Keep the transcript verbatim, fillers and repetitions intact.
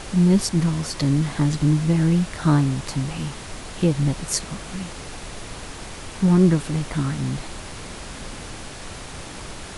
Miss Dalston has been very kind to me, he admitted slowly. Wonderfully kind.